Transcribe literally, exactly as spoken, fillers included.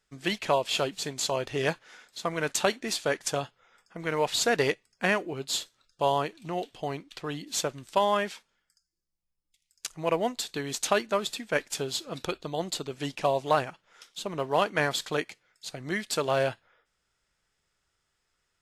V-carve shapes inside here. So I'm going to take this vector, I'm going to offset it outwards by zero point three seven five. And what I want to do is take those two vectors and put them onto the V-carve layer. So I'm going to right mouse click, say move to layer,